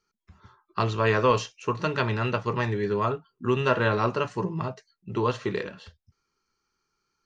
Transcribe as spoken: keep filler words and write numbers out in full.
Els balladors surten caminant de forma individual l'un darrere l'altre format dues fileres.